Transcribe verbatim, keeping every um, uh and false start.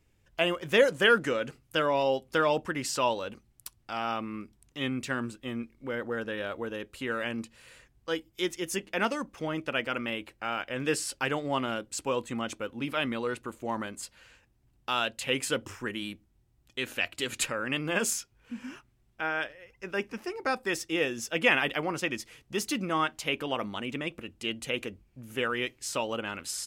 Anyway, they're they're good. They're all they're all pretty solid, um, in terms in where where they uh, where they appear. And like it's it's a, another point that I got to make. Uh, and this I don't want to spoil too much, but Levi Miller's performance uh, takes a pretty effective turn in this. Mm-hmm. Uh, like the thing about this is, again, I, I want to say this. This did not take a lot of money to make, but it did take a very solid amount of